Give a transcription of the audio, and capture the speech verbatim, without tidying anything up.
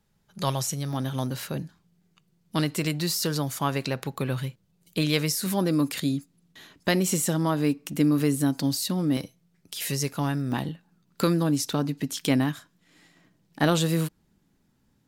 dans l'enseignement néerlandophone. On était les deux seuls enfants avec la peau colorée. Et il y avait souvent des moqueries, pas nécessairement avec des mauvaises intentions, mais qui faisaient quand même mal, comme dans l'histoire du petit canard. Alors je vais vous